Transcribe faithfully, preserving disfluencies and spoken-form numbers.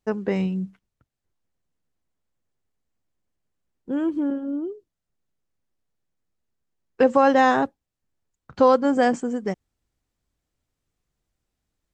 também. Uhum. Eu vou olhar todas essas ideias.